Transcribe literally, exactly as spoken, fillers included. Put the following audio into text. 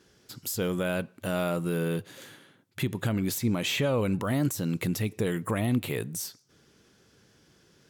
so that uh, the people coming to see my show in Branson can take their grandkids.